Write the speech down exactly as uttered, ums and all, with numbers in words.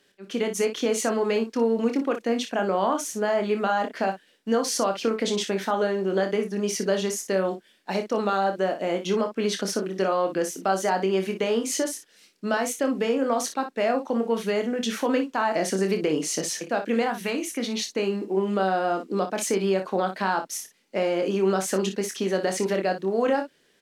Eu queria dizer que esse é um momento muito importante para nós, né? Ele marca não só aquilo que a gente vem falando, né, desde o início da gestão, a retomada é, de uma política sobre drogas baseada em evidências, mas também o nosso papel como governo de fomentar essas evidências. Então, é a primeira vez que a gente tem uma, uma parceria com a CAPES é, e uma ação de pesquisa dessa envergadura.